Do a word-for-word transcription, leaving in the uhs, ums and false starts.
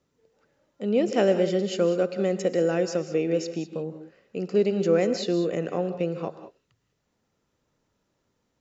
A new television show documented the lives of various people, including Joanne Soo and Ong Peng Hock.